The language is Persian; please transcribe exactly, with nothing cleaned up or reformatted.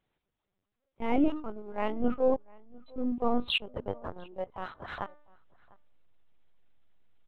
دریا خانم رنگ رو چون باز شده بزنم به تخت خط.